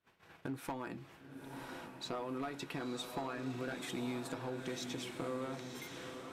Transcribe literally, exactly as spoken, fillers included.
and fine. So on the later cameras, fine would actually use the whole disc just for uh,